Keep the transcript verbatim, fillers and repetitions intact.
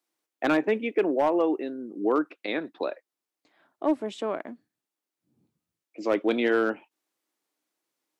And I think you can wallow in work and play. Oh, for sure. Because, like, when you're...